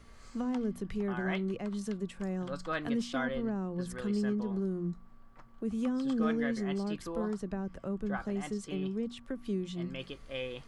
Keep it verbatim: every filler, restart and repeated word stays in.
Violets appeared right. along the edges of the trail, let's go ahead and, and get the started. chaparral was really coming simple. into bloom, with young lilies and larkspurs about the open Drop places an in rich profusion. And make it a